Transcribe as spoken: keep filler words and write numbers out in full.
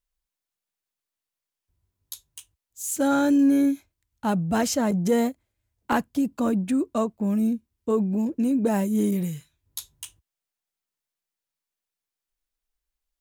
Sanni Abacha jẹ́ akíkanjú ọkùnrin ogun nígbà ayé rẹ̀.